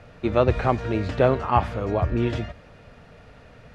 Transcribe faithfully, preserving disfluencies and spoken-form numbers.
If other companies don't offer what music